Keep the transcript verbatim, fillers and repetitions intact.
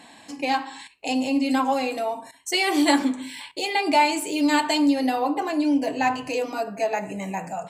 Kaya eng-eng din ako eh, no? So, yun lang. Yun lang guys, ingatan nyo na wag naman yung lagi kayong mag-login and log out.